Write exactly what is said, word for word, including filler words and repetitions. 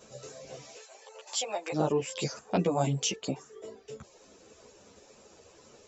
тима белорусских одуванчики.